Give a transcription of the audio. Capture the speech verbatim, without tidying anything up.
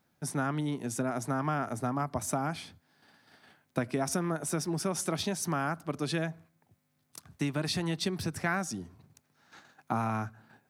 známý, známá, známá pasáž, tak já jsem se musel strašně smát, protože ty verše něčím předchází. A